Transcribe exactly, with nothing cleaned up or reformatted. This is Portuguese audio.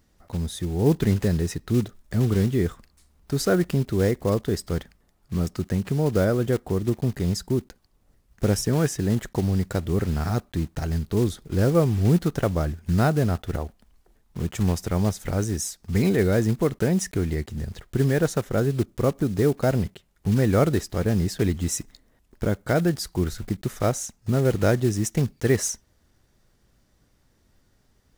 como se o outro entendesse tudo, é um grande erro. Tu sabe quem tu é e qual a tua história, mas tu tem que moldar ela de acordo com quem escuta. Para ser um excelente comunicador nato e talentoso, leva muito trabalho, nada é natural. Vou te mostrar umas frases bem legais e importantes que eu li aqui dentro. Primeiro, essa frase do próprio Dale Carnegie. O melhor da história nisso, ele disse: para cada discurso que tu faz, na verdade existem três.